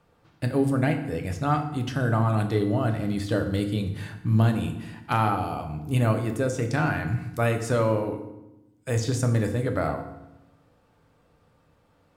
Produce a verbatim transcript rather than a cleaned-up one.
an overnight thing. It's not you turn it on on day one and you start making money. Um, you know, it does take time. Like, so it's just something to think about.